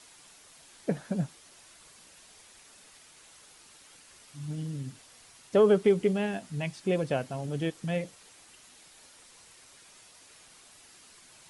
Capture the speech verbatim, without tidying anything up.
हम्म, चलो fifty fifty मैं next के लिए बचाता हूँ, मुझे इसमें